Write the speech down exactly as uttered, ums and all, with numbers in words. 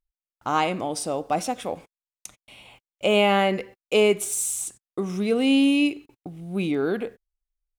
I am also bisexual. And it's really weird